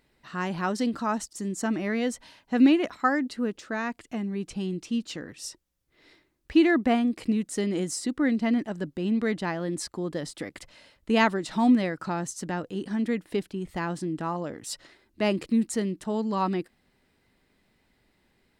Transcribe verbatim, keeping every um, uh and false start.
High housing costs in some areas have made it hard to attract and retain teachers. Peter Bang-Knutson is superintendent of the Bainbridge Island School District. The average home there costs about eight hundred fifty thousand dollars. Bang-Knutson told lawmakers